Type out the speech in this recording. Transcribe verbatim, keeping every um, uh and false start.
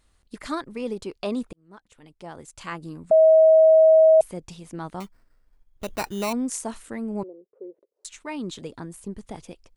You can't really do anything much when a girl is tagging you, he said to his mother. But that long-suffering woman proved strangely unsympathetic.